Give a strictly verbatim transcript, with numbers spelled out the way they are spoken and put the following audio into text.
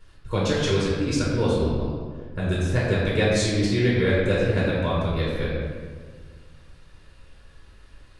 The conjecture was at least a plausible one, and the detective began to seriously regret that he had embarked on the affair.